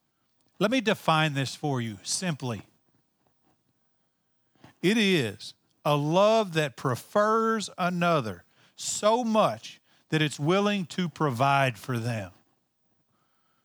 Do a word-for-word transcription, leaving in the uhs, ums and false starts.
Let me define this for you simply. It is a love that prefers another so much that it's willing to provide for them.